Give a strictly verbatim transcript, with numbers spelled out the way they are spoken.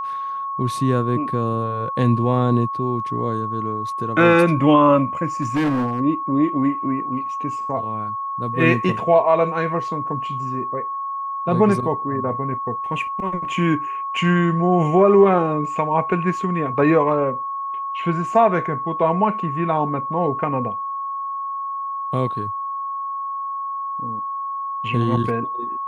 Aussi avec euh, N-Douane et tout, tu vois, il y avait le, c'était la bonne. Un douane, précisément. Oui, oui, oui, oui, oui, c'était ça. Ouais, la bonne Et époque. I trois, Allen Iverson, comme tu disais. Oui. La bonne époque, oui, la Exactement. bonne époque. Franchement, tu, tu m'envoies loin. Ça me rappelle des souvenirs. D'ailleurs, euh, je faisais ça avec un pote à moi qui vit là maintenant au Canada. Ah, ok. Mm. Je Et me il, rappelle.